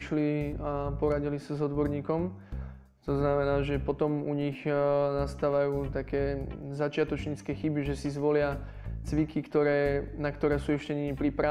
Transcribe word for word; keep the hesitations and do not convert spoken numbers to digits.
šli a poradili sa s odborníkom. To znamená, že potom u nich nastávajú také začiatočnícke chyby, že si zvolia cviky, ktoré, na ktoré sú ešte nie pripravení.